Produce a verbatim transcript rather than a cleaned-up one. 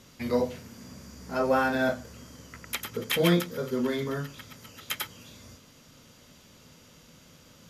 angle. I line up the point of the reamer